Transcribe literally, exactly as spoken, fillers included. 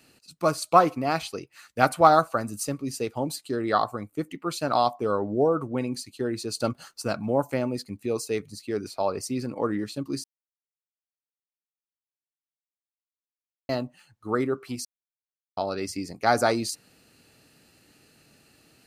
spike nationally. That's why our friends at SimpliSafe Home Security are offering fifty percent off their award-winning security system so that more families can feel safe and secure this holiday season. Order your SimpliSafe and greater peace holiday season. Guys, I use